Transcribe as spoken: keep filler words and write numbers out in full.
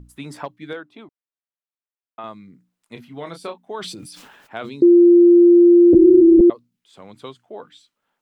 things help you there too. Um, if you want to sell courses, having so-and-so's course.